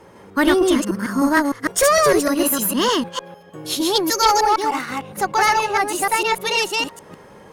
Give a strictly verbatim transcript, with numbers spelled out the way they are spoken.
オリンジアの魔法は超重要ですよね。秘密が多いから、そこら辺は実際にプレイして。